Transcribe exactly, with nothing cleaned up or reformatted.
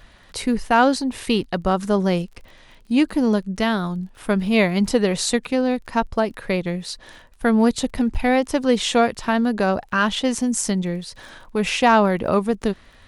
two thousand feet above the lake, you can look down from here into their circular cup-like craters, from which a comparatively short time ago ashes and cinders were showered over the